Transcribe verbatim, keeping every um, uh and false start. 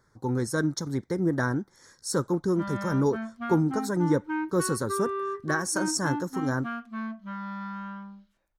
của người dân trong dịp Tết Nguyên đán, Sở Công Thương thành phố Hà Nội cùng các doanh nghiệp, cơ sở sản xuất đã sẵn sàng các phương án